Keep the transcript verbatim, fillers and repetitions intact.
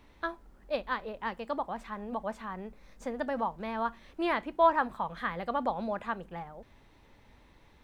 เอ้าเอะอะเอะอะแกก็บอกว่าฉันบอกว่าฉันฉันจะไปบอกแม่ว่าเนี่ยพี่โป้ทำของหายแล้วก็มาบอกว่าโมทำอีกแล้ว